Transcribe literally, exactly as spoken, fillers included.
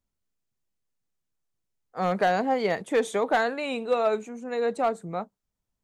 嗯，感觉他演确实，我感觉另一个就是那个叫什么